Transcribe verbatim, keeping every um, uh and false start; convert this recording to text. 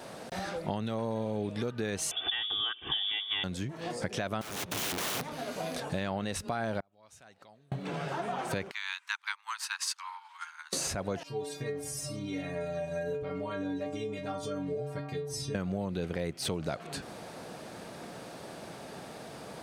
On a au-delà de six vendus. Fait que la vente, euh, on espère avoir ça à le compte. Fait que d'après moi, ça sera, ça va être chose faite d'ici, euh, d'après moi, là, la game est dans un mois. Fait que d'ici un mois, on devrait être sold out.